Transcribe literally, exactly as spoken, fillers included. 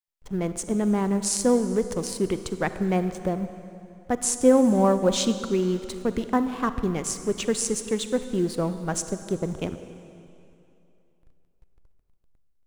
comments in a manner so little suited to recommend them, but still more was she grieved for the unhappiness which her sister's refusal must have given him.